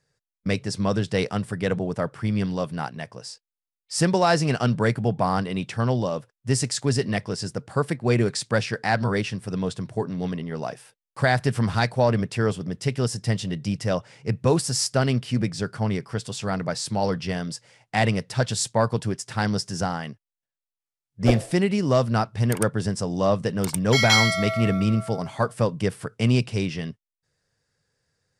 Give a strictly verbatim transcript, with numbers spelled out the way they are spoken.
make this Mother's Day unforgettable with our premium love knot necklace. Symbolizing an unbreakable bond and eternal love, this exquisite necklace is the perfect way to express your admiration for the most important woman in your life. Crafted from high-quality materials with meticulous attention to detail, it boasts a stunning cubic zirconia crystal surrounded by smaller gems, adding a touch of sparkle to its timeless design. The Infinity Love Knot pendant represents a love that knows no bounds, making it a meaningful and heartfelt gift for any occasion.